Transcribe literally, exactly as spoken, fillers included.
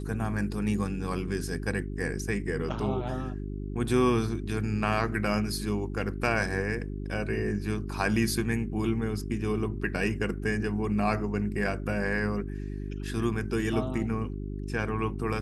उसका नाम एंथोनी गोन्जाल्विस है, करेक्ट कह सही कह रहे हो। तो वो जो जो नाग डांस जो वो करता है, अरे जो खाली स्विमिंग पूल में उसकी जो लोग पिटाई करते हैं जब वो नाग बन के आता है, और शुरू में तो ये लोग तीनों चारों लोग थोड़ा